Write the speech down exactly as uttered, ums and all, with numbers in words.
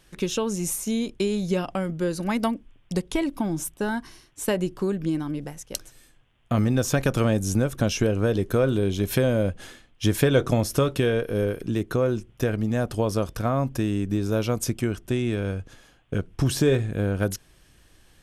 quelque chose ici et il y a un besoin. Donc, de quel constat ça découle bien dans mes baskets? En dix-neuf cent quatre-vingt-dix-neuf, quand je suis arrivé à l'école, j'ai fait, euh, j'ai fait le constat que euh, l'école terminait à trois heures trente et des agents de sécurité euh, euh, poussaient euh, radicalement